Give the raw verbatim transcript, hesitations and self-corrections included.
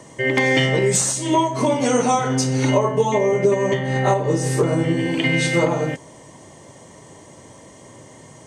When you smoke when your heart or bored or out with friends, but